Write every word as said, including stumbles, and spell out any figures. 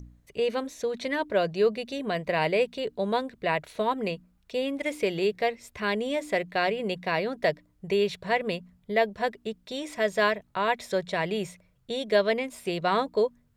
एवं सूचना प्रौद्योगिकी मंत्रालय के उमंग प्लेटफ़ॉर्म ने केंद्र से लेकर स्थानीय सरकारी निकायों तक देश भर में लगभग इक्कीस हजार आठ सौ चालीस ई गवर्नेंस सेवाओं को